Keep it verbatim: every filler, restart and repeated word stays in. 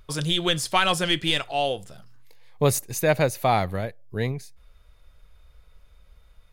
and he wins Finals M V P in all of them. Well, Steph has five, right? Rings?